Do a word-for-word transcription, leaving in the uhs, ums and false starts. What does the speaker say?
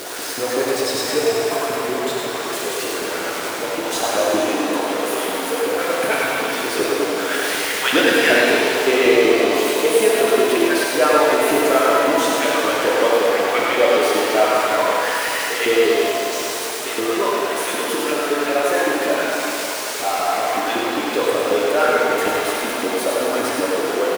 Yo decía que es cierto que tienes ya en cierta música con el terror, con el cual se está, pero no, es una característica a un poquito para evitar que se nos quite esa música.